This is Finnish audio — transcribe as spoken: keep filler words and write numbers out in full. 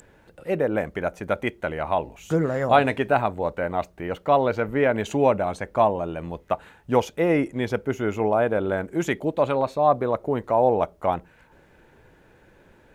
Edelleen pidät sitä titteliä hallussa. Kyllä, joo. Ainakin tähän vuoteen asti. Jos Kalle sen vie, niin suodaan se Kallelle, mutta jos ei, niin se pysyy sulla edelleen. yhdeksänkymmentäkuusi Saabilla kuinka ollakaan.